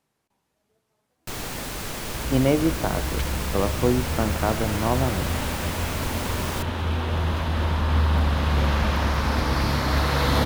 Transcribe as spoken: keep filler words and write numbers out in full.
Inevitável, ela foi espancada novamente.